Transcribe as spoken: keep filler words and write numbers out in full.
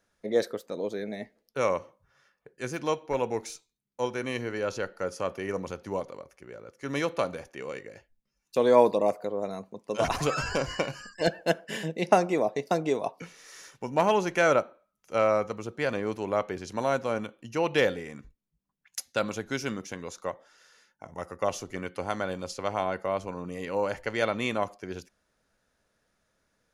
keskusteluihin, niin. Joo. Ja sitten loppujen lopuksi oltiin niin hyviä asiakkaita, että saatiin ilmaiset juotavatkin vielä. Et kyllä me jotain tehtiin oikein. Se oli outo ratkaisu häneltä, mutta tota... ihan kiva, ihan kiva. Mutta mä halusin käydä äh, tämmöisen pienen jutun läpi. Siis mä laitoin Jodeliin tämmöisen kysymyksen, koska vaikka Kassukin nyt on Hämeenlinnassa vähän aikaa asunut, niin ei ole ehkä vielä niin aktiivisesti